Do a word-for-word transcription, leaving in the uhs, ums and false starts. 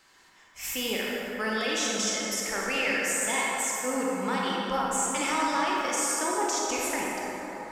Fear, relationships, careers, sex, food, money, books, and how life is so much different.